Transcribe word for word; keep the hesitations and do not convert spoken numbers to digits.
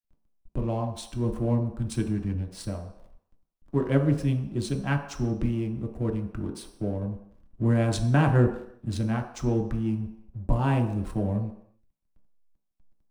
belongs to a form considered in itself, where everything is an actual being according to its form, whereas matter is an actual being by the form.